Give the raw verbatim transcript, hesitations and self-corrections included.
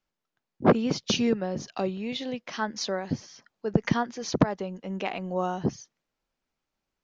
These tumors are usually cancerous, with the cancer spreading and getting worse.